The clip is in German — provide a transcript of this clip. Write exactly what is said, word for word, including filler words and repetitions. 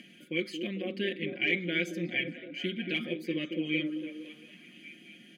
Volksstandarte in Eigenleistung ein Schiebedachobservatorium